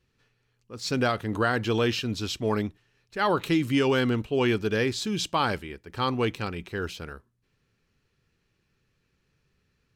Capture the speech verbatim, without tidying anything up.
Let's send out congratulations this morning to our K V O M Employee of the Day, Sue Spivey at the Conway County Care Center.